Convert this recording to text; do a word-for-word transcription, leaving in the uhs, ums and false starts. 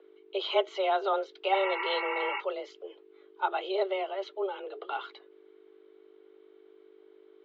Ich hetze ja sonst gerne gegen Monopolisten, aber hier wäre es unangebracht.